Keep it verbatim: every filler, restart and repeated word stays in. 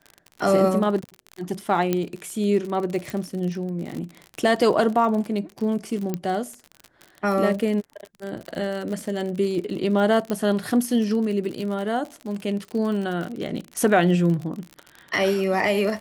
بس انت ما بدك تدفعي كثير، ما بدك خمس نجوم يعني، ثلاثة وأربعة ممكن يكون كثير ممتاز. اه لكن آه، مثلا بالإمارات مثلا خمس نجوم اللي بالإمارات ممكن تكون آه، يعني سبع نجوم هون. ايوه ايوه